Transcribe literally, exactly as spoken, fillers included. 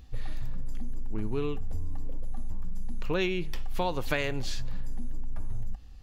We will play for the fans.